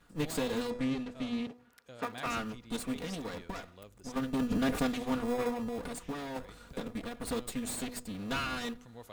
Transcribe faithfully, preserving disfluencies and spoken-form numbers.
Nick said it'll be in the feed uh, sometime this week anyway, but we're going to do the next Sunday Morning Royal Rumble as well. That'll be episode two sixty-nine.